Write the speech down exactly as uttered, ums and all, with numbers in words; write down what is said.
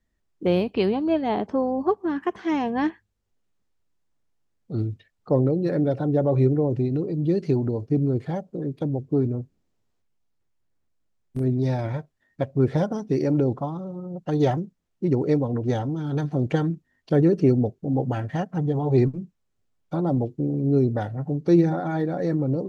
để kiểu giống như là thu hút à, khách hàng á. Ừ. Còn nếu như em đã tham gia bảo hiểm rồi thì nếu em giới thiệu được thêm người khác cho một người nữa, người nhà á, hoặc người khác á, thì em đều có tay giảm. Ví dụ em vẫn được giảm à, năm phần trăm cho giới thiệu một một bạn khác tham gia bảo hiểm. Đó là một người bạn ở công ty hay ai đó em mà nếu